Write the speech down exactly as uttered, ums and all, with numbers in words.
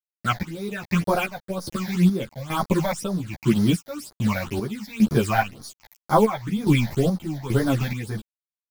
na primeira temporada pós-pandemia, com a aprovação de turistas, moradores e empresários. Ao abrir o encontro, o governador em exercício